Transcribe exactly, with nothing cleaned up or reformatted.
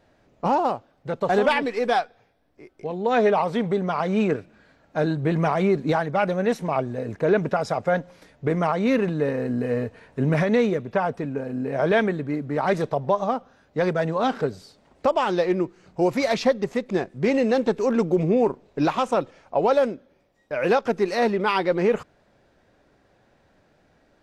اه ده تصرف. انا بعمل ايه بقى؟ والله العظيم بالمعايير بالمعايير يعني بعد ما نسمع الكلام بتاع سعفان بمعايير المهنيه بتاعه الاعلام اللي عايز يطبقها يجب ان يؤاخذ طبعا، لانه هو في اشد فتنه بين ان انت تقول للجمهور اللي حصل. اولا علاقه الاهلي مع جماهير